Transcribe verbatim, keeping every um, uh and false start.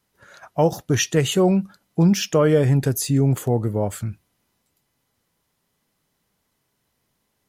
auch Bestechung und Steuerhinterziehung vorgeworfen.